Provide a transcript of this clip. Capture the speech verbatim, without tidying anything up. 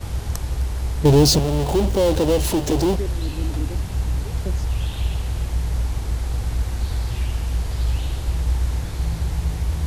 Pero eso no es mi culpa, capaz fuiste tú.